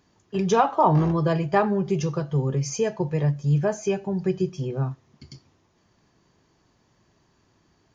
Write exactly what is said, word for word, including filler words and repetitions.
Il gioco ha una modalità multigiocatore, sia cooperativa sia competitiva.